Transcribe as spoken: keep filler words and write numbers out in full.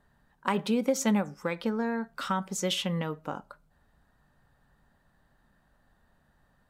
I do this in a regular composition notebook.